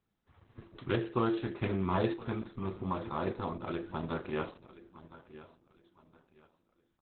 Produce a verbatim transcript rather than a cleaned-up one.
Westdeutsche kennen meistens nur Thomas Reiter und Alexander Gerst.